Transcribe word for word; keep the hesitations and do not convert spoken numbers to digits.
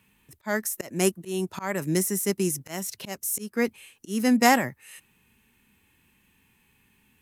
with perks that make being part of Mississippi's best-kept secret even better.